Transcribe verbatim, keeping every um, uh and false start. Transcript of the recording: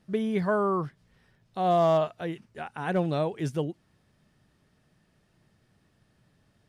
be her, uh, I, I don't know, is the